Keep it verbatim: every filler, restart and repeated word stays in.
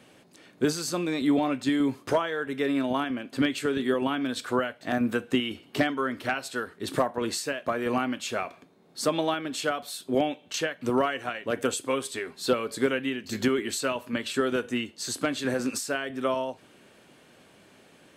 This is something that you want to do prior to getting in alignment to make sure that your alignment is correct and that the camber and caster is properly set by the alignment shop. Some alignment shops won't check the ride height like they're supposed to, so it's a good idea to do it yourself. Make sure that the suspension hasn't sagged at all.